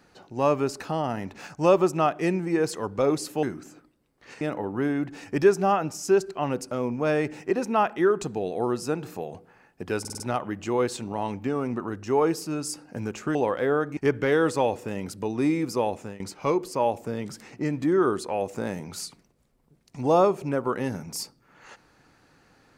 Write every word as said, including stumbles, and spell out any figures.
Love is kind. Love is not envious or boastful or rude. It does not insist on its own way. It is not irritable or resentful. It does not rejoice in wrongdoing, but rejoices in the truth or arrogant. It bears all things, believes all things, hopes all things, endures all things. Love never ends.